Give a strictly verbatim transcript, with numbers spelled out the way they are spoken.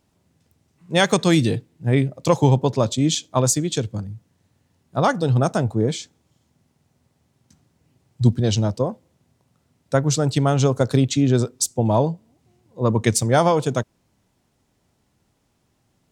nejako to ide, hej, trochu ho potlačíš, ale si vyčerpaný. Ale ak doňho natankuješ, dupneš na to, tak už len ti manželka kričí, že spomal, lebo keď som ja v aute, tak